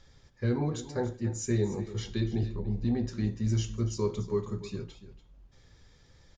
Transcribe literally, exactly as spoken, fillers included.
Helmut tankt die zehn und versteht nicht, warum Dimitri diese Spritsorte boykottiert.